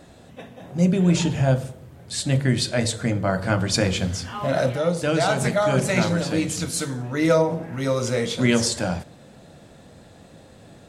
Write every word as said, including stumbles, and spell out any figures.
Maybe we should have Snickers ice cream bar conversations. Uh, those, those that's a conversation, conversation that leads to some real realization. Real stuff.